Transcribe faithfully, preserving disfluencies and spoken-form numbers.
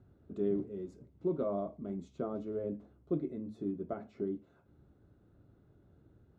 do is plug our mains charger in, plug it into the battery,